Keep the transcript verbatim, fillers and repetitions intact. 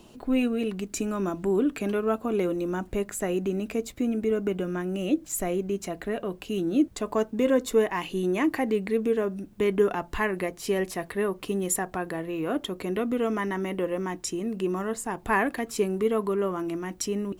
Kik wiyi wil gi ting'o mabul kendo rwako lewni mapek saidi nikech piny biro bedo mang'ich saidi chakre okinyi to koth biro chue ahinya ka digri biro bedo apar gachiel chakre okinyi saa apar gariyo to kendo biro mana medore matin gimoro saa apar ka chieng' biro golo wang'e matin